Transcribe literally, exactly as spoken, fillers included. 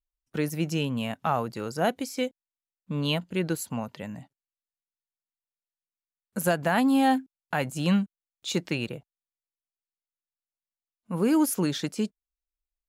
Произведения аудиозаписи не предусмотрены. Задание один точка четыре. Вы услышите